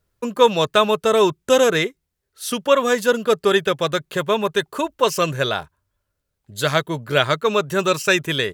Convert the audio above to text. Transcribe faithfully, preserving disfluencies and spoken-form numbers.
ଙ୍କ ମତାମତର ଉତ୍ତରରେ ସୁପରଭାଇଜରଙ୍କ ତ୍ୱରିତ ପଦକ୍ଷେପ ମୋତେ ଖୁବ୍ ପସନ୍ଦ ହେଲା, ଯାହାକୁ ଗ୍ରାହକ ମଧ୍ୟ ଦର୍ଶାଇଥିଲେ।